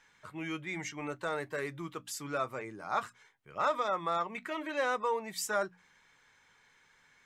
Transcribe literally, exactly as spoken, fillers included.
אנחנו יודעים שהוא נתן את העדות הפסולה ואילך, ורבא אמר מכאן ולהבא הוא נפסל.